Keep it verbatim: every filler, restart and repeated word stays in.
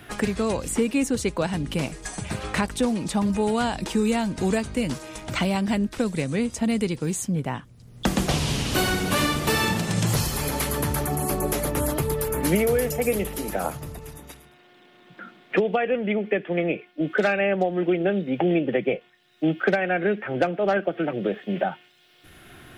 그리고 세계 소식과 함께 각종 정보와 교양, 오락 등 다양한 프로그램을 전해드리고 있습니다. 위오의 세계뉴스입니다. 조 바이든 미국 대통령이 우크라이나에 머물고 있는 미국민들에게 우크라이나를 당장 떠날 것을 당부했습니다.